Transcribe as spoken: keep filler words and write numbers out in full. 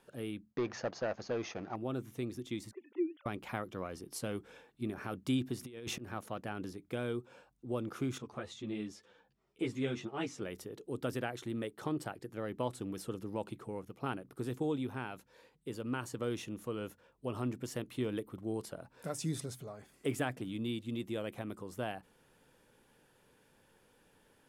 a big subsurface ocean. And one of the things that JUICE is going to do is try and characterize it. So, you know, how deep is the ocean? How far down does it go? One crucial question is, is the ocean isolated, or does it actually make contact at the very bottom with sort of the rocky core of the planet? Because if all you have is a massive ocean full of one hundred percent pure liquid water, that's useless for life. Exactly. You need you need the other chemicals there.